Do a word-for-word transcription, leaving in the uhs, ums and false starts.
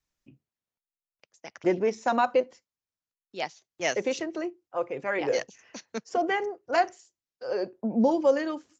Exactly. Did we sum up it? Yes. Yes. Efficiently? Okay, very yes. good. Yes. So then let's uh, move a little